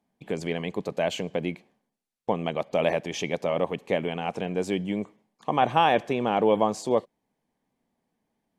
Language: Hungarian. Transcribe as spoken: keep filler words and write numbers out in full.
közvéleménykutatásunk pedig pont megadta a lehetőséget arra, hogy kellően átrendeződjünk. Ha már há er témáról van szó,